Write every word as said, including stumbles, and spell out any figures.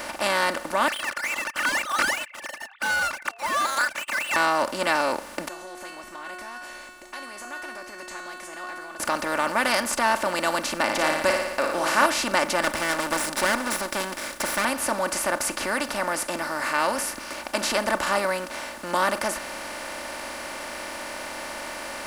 And Ron, uh, you know, the whole thing with Monica. Anyways, I'm not going to go through the timeline because I know everyone has gone through it on Reddit and stuff, and we know when she met Jen. But, well, how she met Jen apparently was Jen was looking to find someone to set up security cameras in her house, and she ended up hiring Monica's